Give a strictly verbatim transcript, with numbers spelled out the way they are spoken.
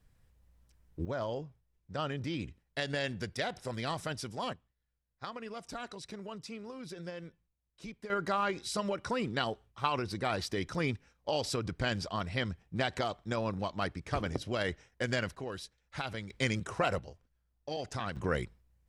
Well done, indeed. And then the depth on the offensive line. How many left tackles can one team lose and then keep their guy somewhat clean? Now, how does a guy stay clean also depends on him neck up, knowing what might be coming his way. And then, of course, having an incredible all-time great